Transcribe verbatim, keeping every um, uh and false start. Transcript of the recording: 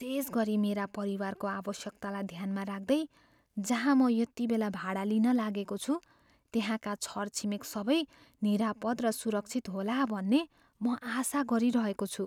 त्यसगरी मेरा परिवारको आवश्यकतालाई ध्यानमा राख्दै, जहाँ म यतिबेला भाडा लिन लागेको छु त्यहाँका छरछिमेक सबै निरापद र सुरक्षित होला भन्ने म आशा गरिरहेको छु।